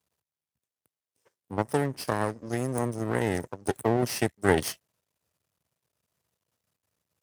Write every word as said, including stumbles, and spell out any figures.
Mother and child lean on the rail of the old ship bridge.